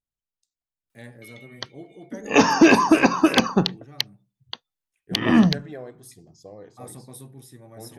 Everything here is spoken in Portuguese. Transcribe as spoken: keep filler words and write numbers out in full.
É, exatamente. Ou, ou pega de já não. Eu passei de avião aí por cima. Só, só ah, só passou por cima, mas são